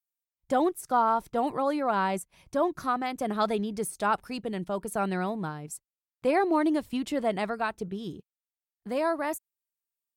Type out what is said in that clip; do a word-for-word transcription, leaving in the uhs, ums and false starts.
Don't scoff, don't roll your eyes, don't comment on how they need to stop creeping and focus on their own lives. They are mourning a future that never got to be. They are resting